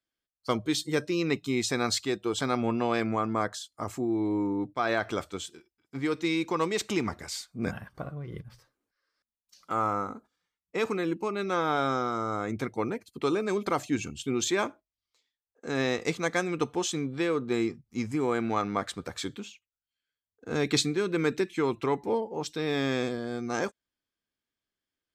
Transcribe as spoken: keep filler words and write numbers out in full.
Θα μου πεις γιατί είναι εκεί σε έναν σκέτο, σε ένα μονό εμ ουάν Max αφού πάει άκλαυτος? Διότι οικονομίες κλίμακας. Ναι, ναι, παραγωγή είναι αυτό. Α, έχουν λοιπόν ένα interconnect που το λένε Ultra Fusion. Στην ουσία ε, έχει να κάνει με το πώς συνδέονται οι δύο εμ ουάν Max μεταξύ τους ε, και συνδέονται με τέτοιο τρόπο ώστε να έχουν